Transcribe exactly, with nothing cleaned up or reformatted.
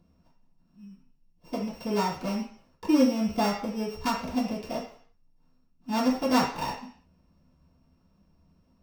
said Mister Gladstone, cooling himself with his pocket handkerchief. I almost forgot that.